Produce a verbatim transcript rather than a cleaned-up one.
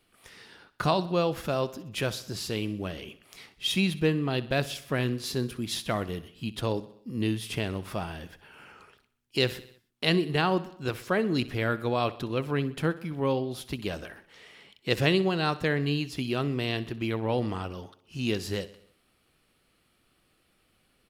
Caldwell felt just the same way. She's been my best friend since we started, he told News Channel five. If any, now the friendly pair go out delivering turkey rolls together. If anyone out there needs a young man to be a role model, he is it.